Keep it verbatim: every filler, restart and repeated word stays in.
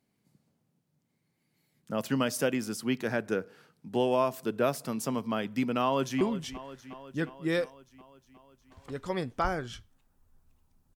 Now, through my studies this week, I had to blow off the dust on some of my demonology. Il y a, il y a, il y a combien de pages?